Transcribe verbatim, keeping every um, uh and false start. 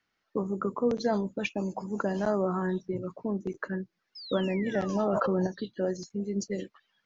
buvuga ko buzamufasha mu kuvugana n'abo bahanzi bakumvikana bananiranwa bakabona kwitabaza izindi nzego